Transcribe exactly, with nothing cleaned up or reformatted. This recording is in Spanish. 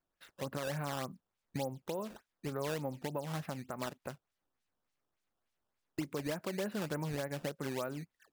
otra vez a Monpós y luego de Monpós vamos a Santa Marta. Y pues ya después de eso no tenemos idea qué hacer, pero igual